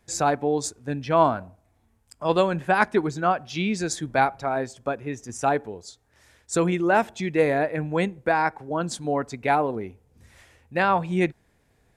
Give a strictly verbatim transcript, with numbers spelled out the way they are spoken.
disciples than John, although in fact it was not Jesus who baptized, but his disciples. So he left Judea and went back once more to Galilee. Now he had